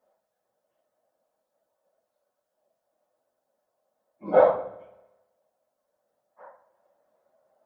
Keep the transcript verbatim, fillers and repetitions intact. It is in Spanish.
No.